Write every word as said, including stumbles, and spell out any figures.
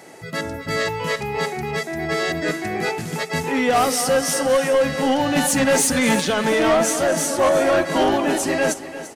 Ja se svojoj punici ne sviđam, ja se svojoj punici ne sviđam.